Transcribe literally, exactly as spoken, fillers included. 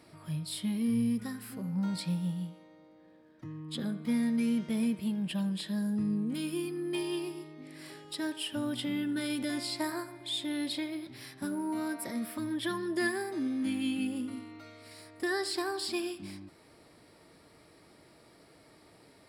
回去的附近，这便利被拼装成秘密，这初枝美得像是只安卧在风中的你的消息。